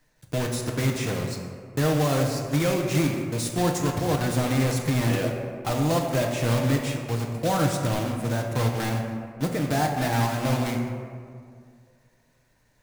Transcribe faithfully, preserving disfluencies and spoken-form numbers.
Sports debate shows. There was the O G, the sports reporters on E S P N. Yeah. I loved that show. Mitch was a cornerstone for that program. Looking back now, I know we